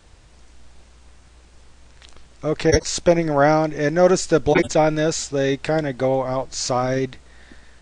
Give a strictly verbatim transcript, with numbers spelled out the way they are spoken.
Okay, it's spinning around, and notice the blades on this, they kind of go outside